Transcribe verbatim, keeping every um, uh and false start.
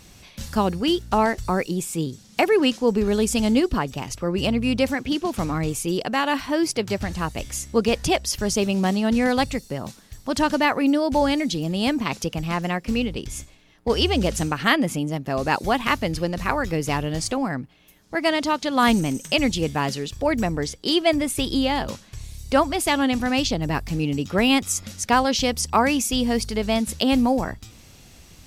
called We Are R E C. Every week, we'll be releasing a new podcast where we interview different people from R E C about a host of different topics. We'll get tips for saving money on your electric bill. We'll talk about renewable energy and the impact it can have in our communities. We'll even get some behind-the-scenes info about what happens when the power goes out in a storm. We're going to talk to linemen, energy advisors, board members, even the C E O. Don't miss out on information about community grants, scholarships, R E C-hosted events, and more.